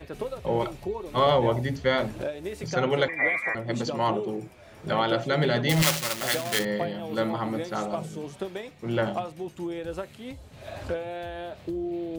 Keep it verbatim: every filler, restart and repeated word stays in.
انت تقدر تقول كوره اه هو جديد فعلا، بس انا بقول لك انا بحب اسمعه على طول. لو على الافلام القديمه فانا بحب افلام محمد سعد كلها.